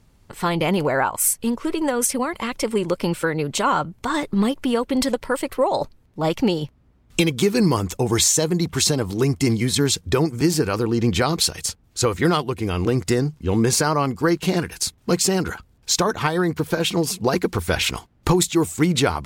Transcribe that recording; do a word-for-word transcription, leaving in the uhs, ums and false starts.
Find anywhere else, including those who aren't actively looking for a new job, but might be open to the perfect role, like me. In a given month, over seventy percent of LinkedIn users don't visit other leading job sites. So if you're not looking on LinkedIn, you'll miss out on great candidates, like Sandra. Start hiring professionals like a professional. Post your free job